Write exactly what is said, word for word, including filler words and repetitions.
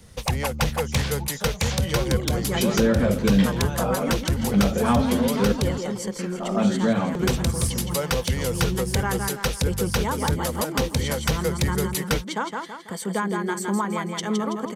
Was there have been uh, not the house was there underground.